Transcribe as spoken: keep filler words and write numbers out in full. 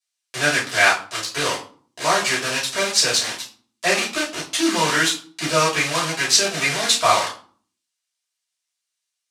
Another craft was built, larger than its predecessor, and equipped with two motors developing one hundred seventy horsepower.